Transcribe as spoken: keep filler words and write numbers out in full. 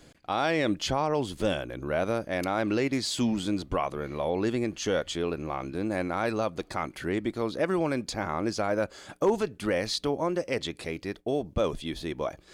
I am Charles Vernon, rather, and I'm Lady Susan's brother-in-law living in Churchill in London, and I love the country because everyone in town is either overdressed or undereducated, or both, you see, boy.